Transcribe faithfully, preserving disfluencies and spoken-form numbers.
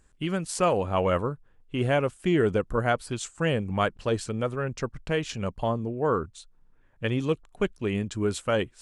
Even so, however, he had a fear that perhaps his friend might place another interpretation upon the words, and he looked quickly into his face.